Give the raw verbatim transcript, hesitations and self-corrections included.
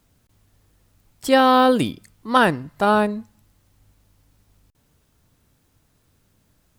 加里曼丹